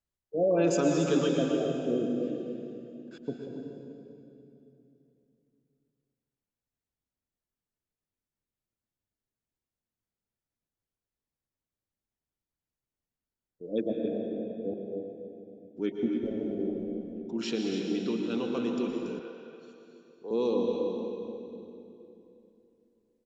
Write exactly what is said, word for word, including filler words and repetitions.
Ouais, ouais, ça me dit quelque chose. Ouais, exactement. Oui, cool chaîne, cool chaîne, euh, méthode, ah non, pas méthode. euh, Oh,